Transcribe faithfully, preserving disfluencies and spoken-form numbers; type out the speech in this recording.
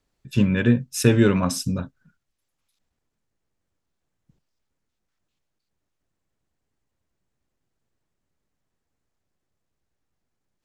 filmleri seviyorum aslında.